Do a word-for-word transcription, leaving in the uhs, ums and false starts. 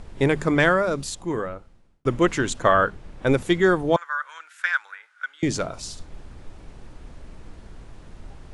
In a camera obscura, the butcher's cart, and the figure of one of our own family amuse us.